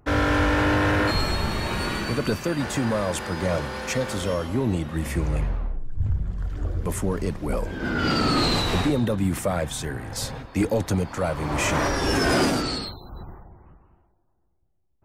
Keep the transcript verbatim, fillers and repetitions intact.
With up to thirty-two miles per gallon, chances are you'll need refueling before it will. The B M W five series, the ultimate driving machine.